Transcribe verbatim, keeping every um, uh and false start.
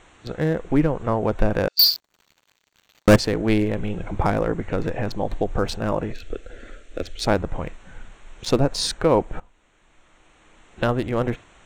eh, we don't know what that is. When I say we, I mean the compiler, because it has multiple personalities, but that's beside the point. So that scope, now that you understand